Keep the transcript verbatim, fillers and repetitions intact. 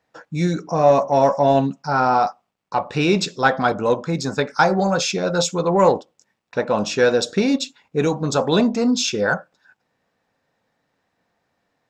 you uh, are on a, a page like my blog page and think, I want to share this with the world. Click on share this page. It opens up LinkedIn Share.